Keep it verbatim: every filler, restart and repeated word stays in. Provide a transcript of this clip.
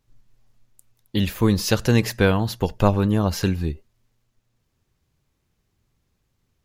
Il faut une certaine expérience pour parvenir à s'élever.